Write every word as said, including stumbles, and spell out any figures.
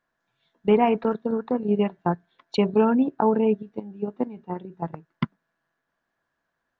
Bera aitortu dute lidertzat, Chevroni aurre egiten dioten eta herritarrek.